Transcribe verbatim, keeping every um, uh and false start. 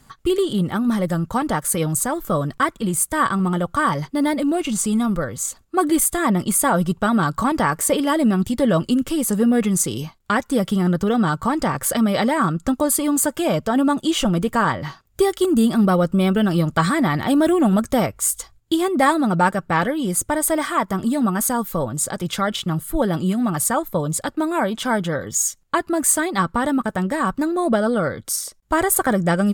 Piliin ang mahalagang contact sa iyong cellphone at ilista ang mga lokal na non-emergency numbers. Maglista ng isa o higit pang mga contacts sa ilalim ng titulong in case of emergency. At tiyaking ang naturang mga contacts ay may alam tungkol sa iyong sakit o anumang isyong medikal. Tiyakin ding ang bawat membro ng iyong tahanan ay marunong mag-text. Ihanda ang mga backup batteries para sa lahat ng iyong mga cellphones at i-charge ng full ang iyong mga cellphones at mga rechargers. At mag-sign up para makatanggap ng mobile alerts. Para sa karagdagang